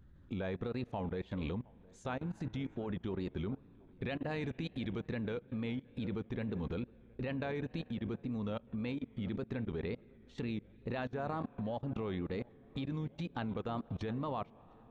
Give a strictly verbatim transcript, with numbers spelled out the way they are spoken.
library ഫൗണ്ടേഷനിലും science city ഓഡിറ്റോറിയത്തിലും രണ്ടായിരത്തി ഇരുപത്തിരണ്ട് May ഇരുപത്തിരണ്ട് മുതൽ രണ്ടായിരത്തി ഇരുപത്തിമൂന്ന് മെയ് ഇരുപത്തിരണ്ട് വരെ ശ്രീ രാജാറാം മോഹൻ റോയിയുടെ ഇരുന്നൂറ്റി അൻപതാം ജന്മവാർഷിക